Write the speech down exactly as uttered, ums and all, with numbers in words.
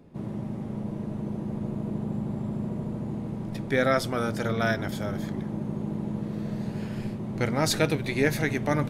Τι περάσματα τρελά είναι αυτά, ρε φίλε. Περνάς κάτω από τη γέφυρα και πάνω από